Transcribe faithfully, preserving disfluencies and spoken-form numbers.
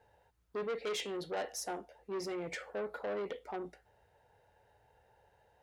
Lubrication is wet sump using a trochoid pump.